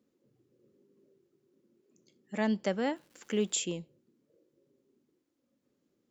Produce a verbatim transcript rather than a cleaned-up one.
рен тв включи